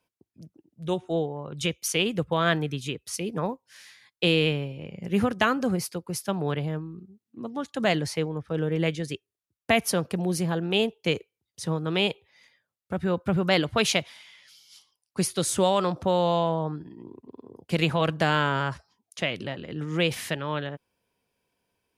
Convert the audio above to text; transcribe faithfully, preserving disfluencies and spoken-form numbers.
dopo Gypsy, dopo anni di Gypsy, no? E ricordando questo, questo amore, che è molto bello se uno poi lo rilegge così. Pezzo anche musicalmente, secondo me, proprio, proprio bello. Poi c'è questo suono un po' che ricorda, cioè il, il riff, no?